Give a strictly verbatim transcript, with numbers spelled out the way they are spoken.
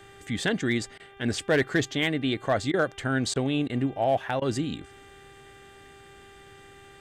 a few centuries, and the spread of Christianity across Europe turned Samhain into All Hallows Eve.